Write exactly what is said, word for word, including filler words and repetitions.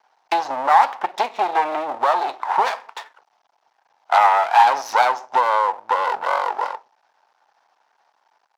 is not particularly well equipped uh, as as the, the, the, the